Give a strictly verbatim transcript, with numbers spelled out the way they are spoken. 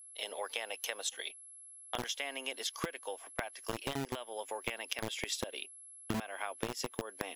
in organic chemistry. Understanding it is critical for practically any level of organic chemistry study, no matter how basic or advanced.